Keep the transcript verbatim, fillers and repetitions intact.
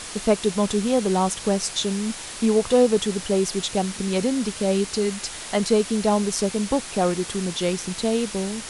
Affected not to hear the last question, he walked over to the place which Campany had indicated, and taking down the second book carried it to an adjacent table.